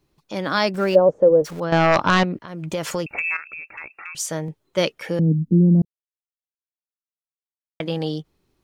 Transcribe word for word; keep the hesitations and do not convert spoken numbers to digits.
And I agree also as well. I'm I'm definitely a person that could be in a, any